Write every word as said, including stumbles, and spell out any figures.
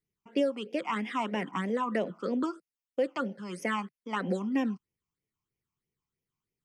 Tiêu bị kết án hai bản án lao động cưỡng bức với tổng thời gian là bốn năm.